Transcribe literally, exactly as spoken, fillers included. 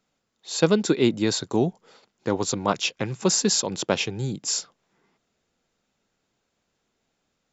Seven to eight years ago, there was much emphasis on special needs.